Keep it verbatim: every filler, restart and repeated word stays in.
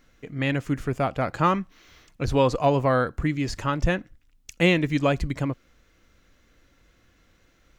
mana food for thought dot com, as well as all of our previous content. And if you'd like to become a